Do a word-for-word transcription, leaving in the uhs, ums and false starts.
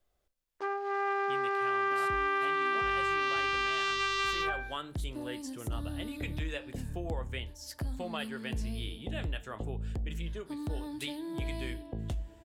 in the calendar, and you want to, as you lay them out, see how one thing leads to another. And you can do that with four events, four major events a year. You don't even have to run four, but if you do it with four, the, you can do